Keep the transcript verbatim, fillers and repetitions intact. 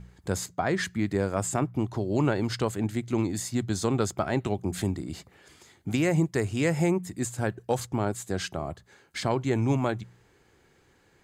Das Beispiel der rasanten Corona-Impfstoffentwicklung ist hier besonders beeindruckend, finde ich. Wer hinterherhängt, ist halt oftmals der Staat. Schau dir nur mal die